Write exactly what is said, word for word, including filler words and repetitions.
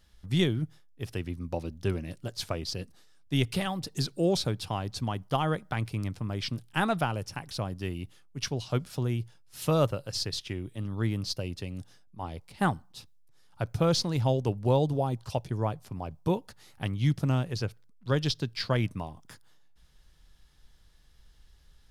View, if they've even bothered doing it, let's face it. The account is also tied to my direct banking information and a valid tax I D, which will hopefully further assist you in reinstating my account. I personally hold the worldwide copyright for my book, and Youpreneur is a registered trademark.